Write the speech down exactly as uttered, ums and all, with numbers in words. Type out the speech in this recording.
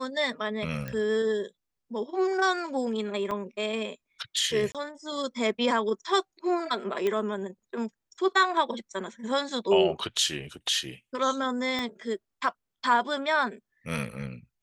는 만약에 음. 그 뭐 홈런공이나 이런 게 그 그치. 선수 데뷔하고 첫 홈런 막 이러면은 좀 소장하고 싶잖아 그 어 선수도. 그치, 그치. 그러면은 그 잡 잡으면 음음.